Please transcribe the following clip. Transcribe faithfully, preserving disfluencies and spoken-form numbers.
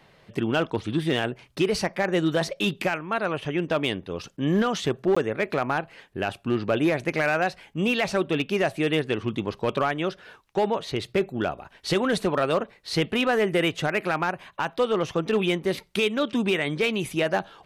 El Tribunal Constitucional quiere sacar de dudas y calmar a los ayuntamientos. No se puede reclamar las plusvalías declaradas ni las autoliquidaciones de los últimos cuatro años, como se especulaba. Según este borrador, se priva del derecho a reclamar a todos los contribuyentes que no tuvieran ya iniciada